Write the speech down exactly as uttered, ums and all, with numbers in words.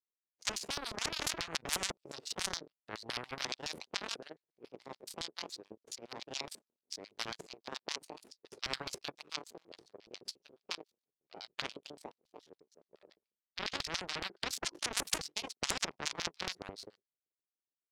For small amounts, while the child does not have an end problem, you can have the same person who's not yes, so the basic thought process is always comprehensive with what you can think, but I can think that session is a little bit. I can find out, I think that this is better than my person.